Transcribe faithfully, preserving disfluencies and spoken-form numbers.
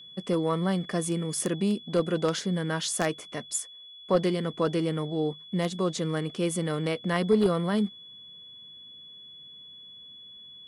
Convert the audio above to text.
u online kazinu u Srbiji, dobrodošli na naš sajt Taps. Podeljeno podeljeno u Netbolgen Kazino dot net najbolji online